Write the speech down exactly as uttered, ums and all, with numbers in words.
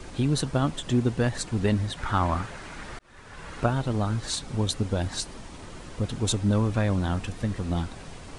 He was about to do the best within his power. Bad, alas, was the best, but it was of no avail now to think of that.